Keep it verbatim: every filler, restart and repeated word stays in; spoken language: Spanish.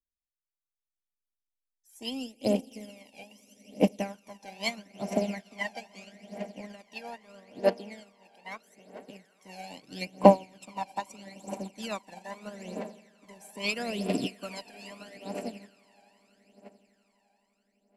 Sí, este, es- está bastante bien. O sea, imagínate que un nativo lo, lo tiene desde que nace, este, y es como mucho más fácil en ese sentido aprenderlo de, de cero y, y con otro idioma de base.